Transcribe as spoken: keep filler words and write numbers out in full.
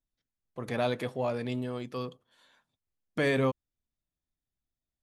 porque era el que jugaba de niño y todo.